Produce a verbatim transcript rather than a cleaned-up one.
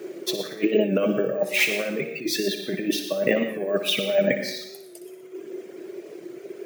So create a number of ceramic pieces produced by M four Ceramics.